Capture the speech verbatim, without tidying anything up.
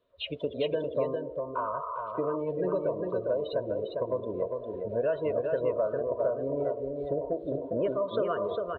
Ćwiczyć jeden ton A, śpiewanie jednego tonu przez dwadzieścia minut powoduje wyraźnie obserwowalne poprawienie słuchu i niefałszowanie.